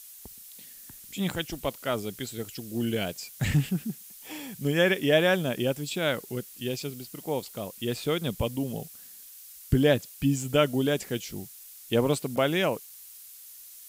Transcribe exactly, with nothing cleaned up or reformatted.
Вообще не хочу подкаст записывать, я хочу гулять. Но я, я реально, я отвечаю, вот я сейчас без приколов сказал, я сегодня подумал, блядь, пизда, гулять хочу. Я просто болел,